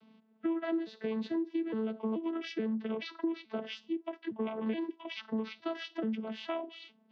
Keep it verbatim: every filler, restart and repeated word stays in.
Problemes que incentiven la col·laboració entre els clústers i particularment els clústers transversals.